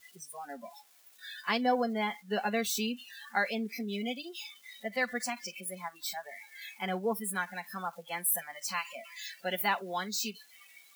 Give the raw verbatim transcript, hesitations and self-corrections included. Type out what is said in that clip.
is vulnerable. I know when that the other sheep are in community that they're protected because they have each other. And a wolf is not going to come up against them and attack it. But if that one sheep